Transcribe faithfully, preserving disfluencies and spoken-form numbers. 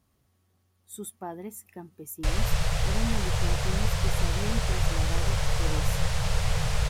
Sus padres, campesinos, eran alicantinos que se habían trasladado a Jerez.